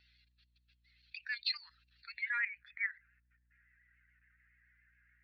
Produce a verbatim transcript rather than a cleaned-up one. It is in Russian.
Пикачу, выбираю тебя.